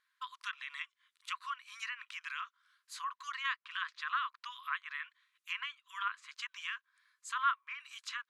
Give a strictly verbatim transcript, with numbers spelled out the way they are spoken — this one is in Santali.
ᱩᱛᱟᱹᱨ ᱞᱤᱱᱟᱹᱧ ᱡᱚᱠᱷᱚᱱ ᱤᱧᱨᱮᱱ ᱜᱤᱫᱽᱨᱟᱹ ᱥᱚᱲᱠᱚ ᱨᱮᱭᱟᱜ ᱠᱞᱟᱥ ᱪᱟᱞᱟᱣ ᱚᱠᱛᱚ ᱟᱡᱨᱮᱱ ᱮᱱᱮᱡ ᱚᱲᱟᱜ ᱥᱮᱪᱮᱫᱤᱭᱟᱹ ᱥᱟᱞᱟᱜ ᱵᱤᱱ ᱤᱪᱪᱷᱟᱹ